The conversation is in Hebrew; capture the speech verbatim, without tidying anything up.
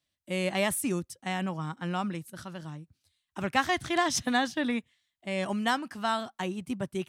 היה סיוט, היה נורא, אני לא אמליץ לחבריי. אבל ככה התחילה השנה שלי. אמנם כבר הייתי בטיק